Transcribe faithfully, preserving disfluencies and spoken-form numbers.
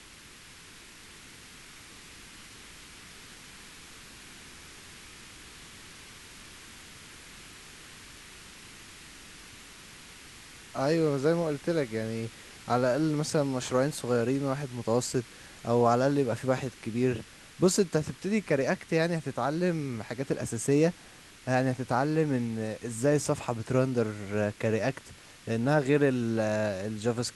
ايوه زي ما قلت لك يعني، على الاقل مثلا مشروعين صغيرين واحد متوسط، او على الاقل يبقى في واحد كبير. بص انت هتبتدي كرياكت يعني هتتعلم الحاجات الاساسيه، يعني هتتعلم ان ازاي الصفحه بترندر كرياكت، لانها غير ال- الجافا